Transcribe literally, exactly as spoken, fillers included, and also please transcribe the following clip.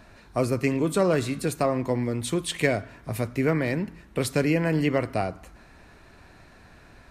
Els detinguts elegits estaven convençuts que, efectivament, restarien en llibertat.